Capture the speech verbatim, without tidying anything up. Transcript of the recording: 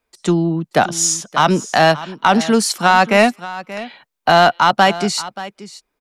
du das? An, äh, Anschlussfrage. Äh, arbeitest